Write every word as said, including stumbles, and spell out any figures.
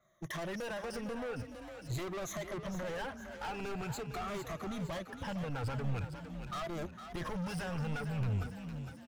थारैनो रागा जोंदोंमोन जेब्ला साइकेल फानग्राया आंनो मोनसे गाहाय थाखोनि बाइक फाननो नाजादोंमोन आरो बेखौ मोजां होनना बुंदोंमोन।